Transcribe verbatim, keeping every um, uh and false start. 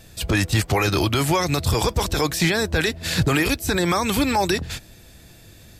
Dispositif pour l'aide aux devoirs, notre reporter Oxygène est allé dans les rues de Seine-et-Marne vous demander